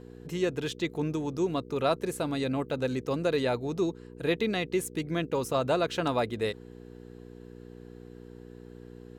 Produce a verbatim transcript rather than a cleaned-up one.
ವಿದ್ಯಾರ್ಥಿಯ ದೃಷ್ಟಿ ಕುಂದುವುದು ಮತ್ತು ರಾತ್ರಿ ಸಮಯ ನೋಟದಲ್ಲಿ ತೊಂದರೆಯಾಗುವುದು ರೆಟಿನೈಟಿಸ್ ಪಿಗ್ಮೆಂಟೋಸಾದ ಲಕ್ಷಣವಾಗಿದೆ.